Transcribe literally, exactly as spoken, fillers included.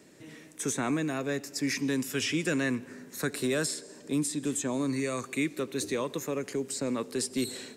Zusammenarbeit zwischen den verschiedenen Verkehrsinstitutionen hier auch gibt, ob das die Autofahrerclubs sind, ob das die